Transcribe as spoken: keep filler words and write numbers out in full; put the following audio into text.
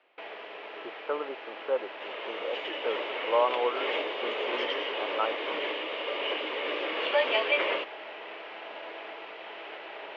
His television credits include episodes of Law and Order, Simpsons, and Night Court.